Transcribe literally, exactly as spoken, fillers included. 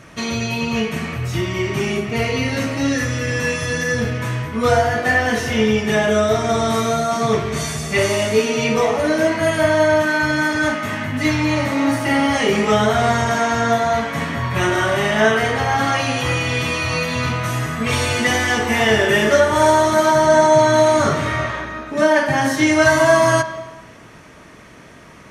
私だろう平凡な人生は叶えられない身だけれど私は